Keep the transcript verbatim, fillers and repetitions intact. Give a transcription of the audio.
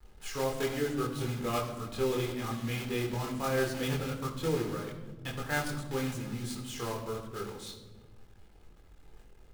Straw figures representing God's fertility on May Day bonfires may have been a fertility rite, and perhaps explains the use of straw birth girdles.